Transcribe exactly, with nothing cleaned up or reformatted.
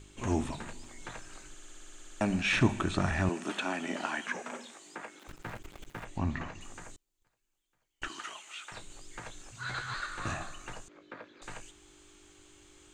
over, and shook as I held the tiny eye drop. One drop. Two drops. There.